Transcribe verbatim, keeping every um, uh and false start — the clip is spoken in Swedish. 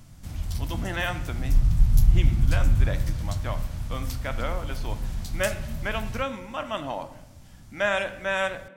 Och då menar jag inte med himlen direkt, som att jag önskar dö eller så. Men med de drömmar man har, med, med